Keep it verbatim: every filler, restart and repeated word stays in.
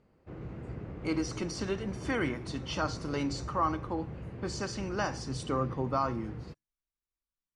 It is considered inferior to Chastellain's chronicle, possessing less historical value.